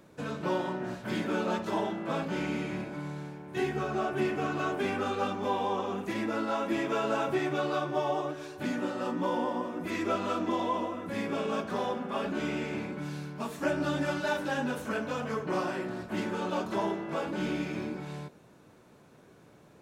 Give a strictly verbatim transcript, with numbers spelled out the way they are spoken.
Vive la compagnie, vive la, vive la, vive l'amor, vive la, vive la, vive l'amor, vive l'amor, vive l'amor, vive la compagnie. A friend on your left and a friend on your right, vive la compagnie.